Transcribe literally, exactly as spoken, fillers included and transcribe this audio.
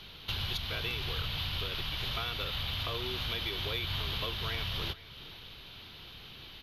just about anywhere. But if you can find a hose, maybe a weight on the boat ramp,